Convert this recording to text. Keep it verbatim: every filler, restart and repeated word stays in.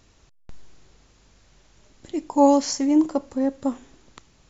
прикол свинка пеппа